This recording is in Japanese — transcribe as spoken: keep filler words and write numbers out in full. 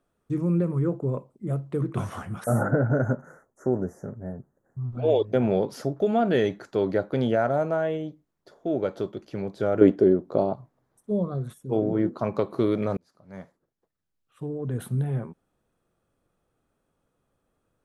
自分でもよくやってると思います。そうですよね。もう、でも、そこまで行くと逆にやらない方がちょっと気持ち悪いというか、そうなんですよ。そういう感覚なんですかね。そうですね。